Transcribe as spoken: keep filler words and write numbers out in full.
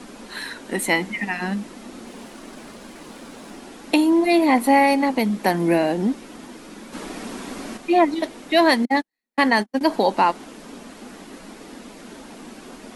我想想，因为他在那边等人，对呀，就就很像他拿这个火把